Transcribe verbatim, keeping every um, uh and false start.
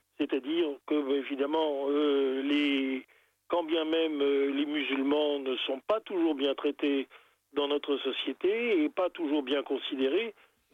C'est-à-dire que, bah, évidemment, euh, les, quand bien même euh, les musulmans ne sont pas toujours bien traités dans notre société et pas toujours bien considérés,